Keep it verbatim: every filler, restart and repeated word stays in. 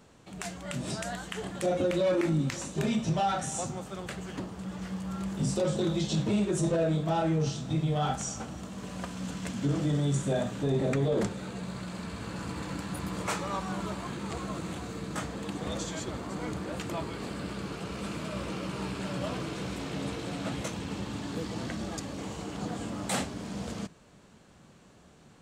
W kategorii Street Max i sto czterdzieści pięć decybeli Mariusz D B Max. Drugie miejsce w tej kategorii.